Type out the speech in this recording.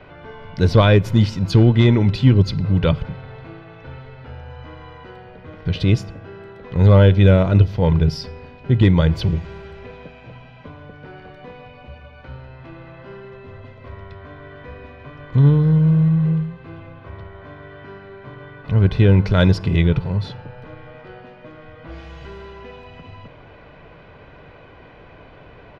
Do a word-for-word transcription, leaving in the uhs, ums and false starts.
Das war jetzt nicht in Zoo gehen, um Tiere zu begutachten. Verstehst? Das war halt wieder andere Form des... Wir gehen mal in Zoo. Hm. Da wird hier ein kleines Gehege draus.